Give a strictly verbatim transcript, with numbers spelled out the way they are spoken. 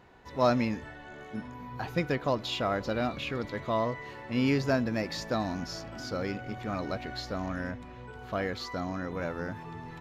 Well, I mean, I think they're called shards. I'm not sure what they're called. And you use them to make stones. So you, if you want electric stone or fire stone or whatever,